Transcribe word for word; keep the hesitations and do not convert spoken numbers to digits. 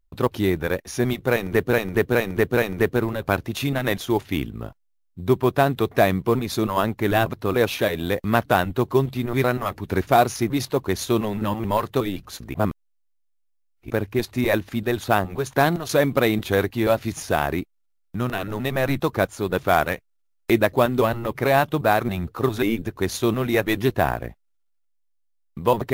Potrò chiedere se mi prende prende prende prende per una particina nel suo film. Dopo tanto tempo mi sono anche lavato le ascelle, ma tanto continueranno a putrefarsi visto che sono un non morto X D. Ma perché sti elfi del sangue stanno sempre in cerchio a fissari? Non hanno un emerito cazzo da fare? E da quando hanno creato Burning Crusade che sono lì a vegetare? Bob